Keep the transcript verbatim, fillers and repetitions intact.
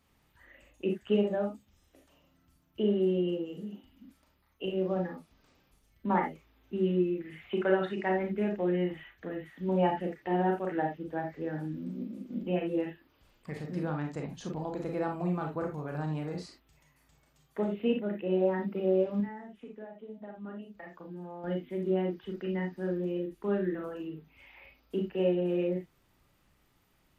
izquierdo y, y bueno, mal. Y psicológicamente pues, pues muy afectada por la situación de ayer. Efectivamente. Supongo que te queda muy mal cuerpo, ¿verdad, Nieves? Pues sí, porque ante una situación tan bonita como es el día del chupinazo del pueblo y, y que